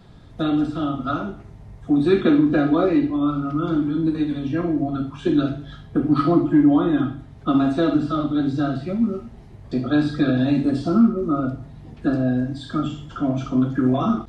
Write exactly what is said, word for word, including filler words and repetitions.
dans le central. Il faut dire que l'Outaouais est probablement l'une des régions où on a poussé le, le bouchon le plus loin en, en matière de centralisation. Là. C'est presque indécent là, euh, ce, qu'on, ce, qu'on, ce qu'on a pu voir.